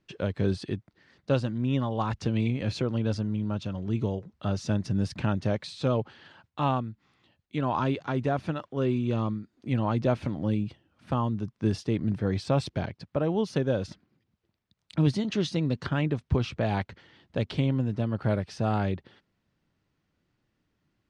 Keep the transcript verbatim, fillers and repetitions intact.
because uh, it doesn't mean a lot to me. It certainly doesn't mean much in a legal uh, sense in this context. So, um, you know, I, I definitely, um, you know, I definitely found the, the statement very suspect. But I will say this. It was interesting the kind of pushback that came in the Democratic side